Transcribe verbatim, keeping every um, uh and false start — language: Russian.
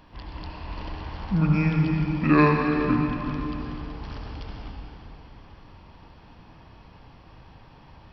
Мне пятки.